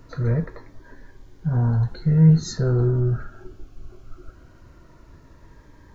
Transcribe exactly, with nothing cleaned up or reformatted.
correct. Okay, so